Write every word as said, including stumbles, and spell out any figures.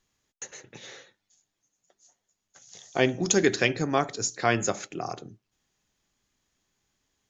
Ein guter Getränkemarkt ist kein Saftladen.